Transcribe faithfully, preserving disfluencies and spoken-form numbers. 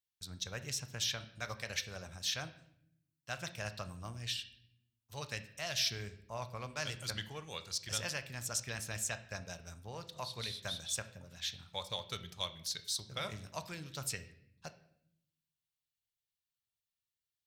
közöntse vegyészethez sem, meg a kereskedelemhez sem. Tehát meg kellett tanulnom, és volt egy első alkalom, beléptem. Ez mikor volt? Ez, kilenc... ez ezerkilencszázkilencvenegy. szeptemberben volt, az akkor léptem be, szeptember elsején. Ha, több mint harminc év, szuper. Igen, akkor indult a cég. Hát